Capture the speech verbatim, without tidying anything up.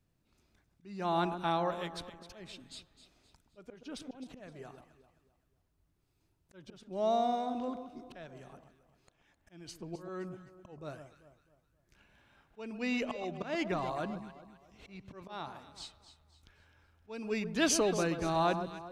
beyond our expectations. But there's just one caveat. There's just one little caveat, and it's the word obey. When we obey God, He provides. When we disobey God,